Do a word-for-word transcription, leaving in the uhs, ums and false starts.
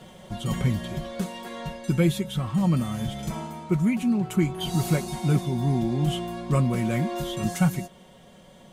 are painted. The basics are harmonised, but regional tweaks reflect local rules, runway lengths and traffic